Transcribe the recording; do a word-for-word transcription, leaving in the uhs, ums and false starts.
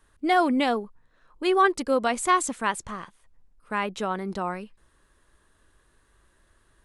No, no, we want to go by Sassafras Path, cried John and Dory.